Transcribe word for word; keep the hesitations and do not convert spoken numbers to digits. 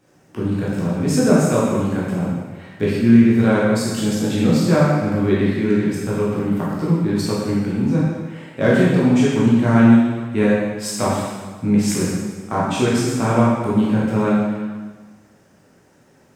podnikatelem. Kdy se Dan stal podnikatelem? Ve chvíli, kdy teda jako si přinesl ten živnosťák, nebo ve chvíli, kdy vystavil první fakturu, kdy dostal první peníze? Já věřím tomu, že podnikání je stav mysli. A člověk se stává podnikatelem